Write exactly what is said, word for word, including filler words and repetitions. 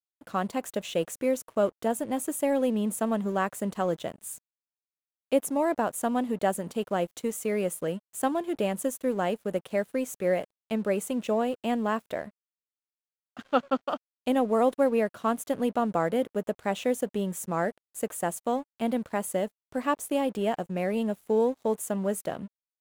context of Shakespeare's quote doesn't necessarily mean someone who lacks intelligence. It's more about someone who doesn't take life too seriously, someone who dances through life with a carefree spirit, embracing joy and laughter. In a world where we are constantly bombarded with the pressures of being smart, successful, and impressive, perhaps the idea of marrying a fool holds some wisdom.